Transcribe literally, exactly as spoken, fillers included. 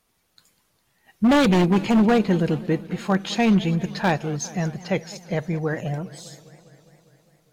Maybe we can wait a little bit before changing the titles and the text everywhere else?